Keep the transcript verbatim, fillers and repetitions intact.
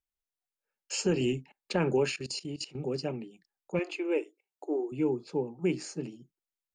司离，战国时期秦国将领，官居尉，故又作尉司离。